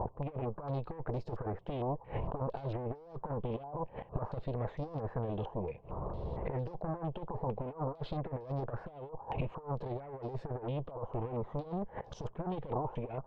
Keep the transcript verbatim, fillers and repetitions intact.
artista británico Christopher Steele, quien ayudó a compilar las afirmaciones en el dossier. El documento, que circuló en Washington el año pasado y fue entregado al F B I para su revisión, sostiene que Rusia